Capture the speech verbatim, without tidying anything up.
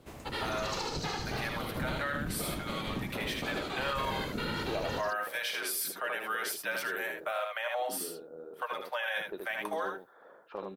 Um, again, with Gundarks, who, in case you didn't know, are fishes, carnivorous desert uh, mammals from the planet Vancor.